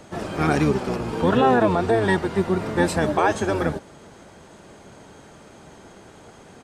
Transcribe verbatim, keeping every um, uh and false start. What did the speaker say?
நான் அறிவுறுத்த வரேன். பொருளாதார மந்த நிலையை பற்றி குறித்து பேச ப. சிதம்பரம்